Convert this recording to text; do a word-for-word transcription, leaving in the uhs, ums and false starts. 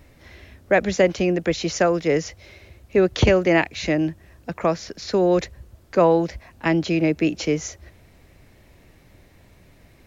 representing the British soldiers who were killed in action across Sword, Gold and Juno beaches.